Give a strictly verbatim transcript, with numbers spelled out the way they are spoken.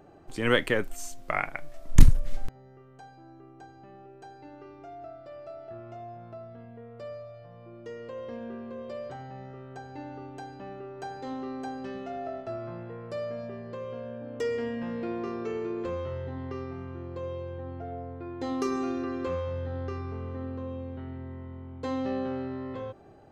See you in a bit, kids. Bye.